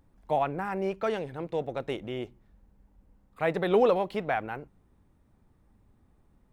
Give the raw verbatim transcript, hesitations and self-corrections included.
ก่อนหน้านี้ก็ยังเห็นทำตัวปกติดีใครจะไปรู้หรอว่าคิดแบบนั้น